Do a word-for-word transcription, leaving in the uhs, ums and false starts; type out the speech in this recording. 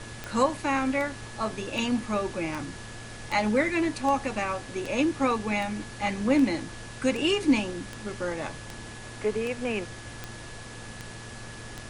co-founder of the AIM program, and we're going to talk about the AIM program and women. Good evening, Roberta. Good evening.